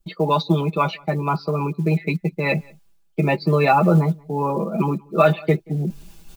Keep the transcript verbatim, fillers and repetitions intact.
que eu gosto muito, eu acho que a animação é muito bem feita, que é Kimetsu no Yaiba, né? Tipo, é muito, eu acho que é, tipo,